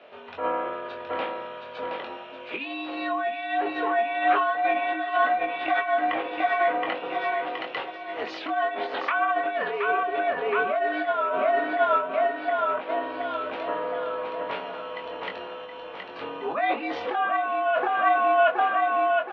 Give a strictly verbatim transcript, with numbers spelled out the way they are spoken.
Where he started,